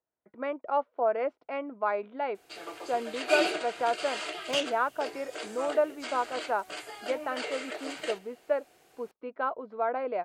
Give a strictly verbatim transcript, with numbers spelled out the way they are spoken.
Department of forest and wildlife, Chandigarh प्रशासन हें ह्या खातीर नोडल विभाग आसा जे तांचे विशीं सविस्तर पुस्तिका उजवाडायल्या.